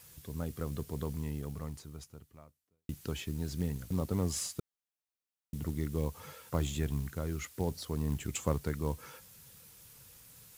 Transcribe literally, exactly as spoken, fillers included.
to najprawdopodobniej obrońcy Westerplatte i to się nie zmienia. Natomiast drugiego października, już po odsłonięciu czwartego